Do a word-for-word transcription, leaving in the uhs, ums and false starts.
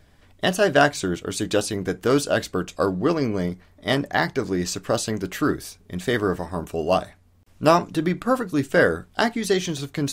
Anti-vaxxers are suggesting that those experts are willingly and actively suppressing the truth in favor of a harmful lie. Now, to be perfectly fair, accusations of conspiracy